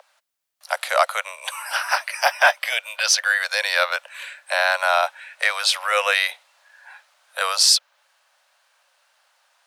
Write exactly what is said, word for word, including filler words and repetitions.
I, cu- I couldn't I couldn't disagree with any of it, and uh, it was really it was